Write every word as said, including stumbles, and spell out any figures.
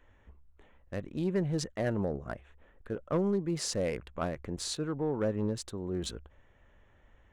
that even his animal life could only be saved by a considerable readiness to lose it.